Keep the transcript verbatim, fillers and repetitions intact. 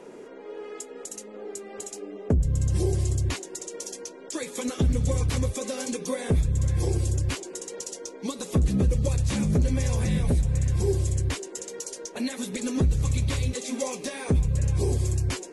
Straight from the underworld, coming for the underground. Motherfuckers better watch out for the male hounds. I never been the motherfucking gang that you all down.